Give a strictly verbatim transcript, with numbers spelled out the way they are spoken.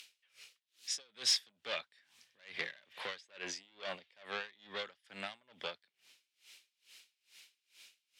So this book right here, of course, that is you on the cover. You wrote a phenomenal book.